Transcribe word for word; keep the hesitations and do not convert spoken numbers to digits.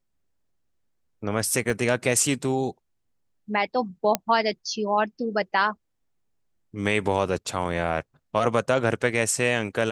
नमस्ते कृतिका, कैसी तू? मैं तो बहुत अच्छी हूँ। और तू बता। मैं बहुत अच्छा हूँ यार। और बता, घर पे कैसे हैं अंकल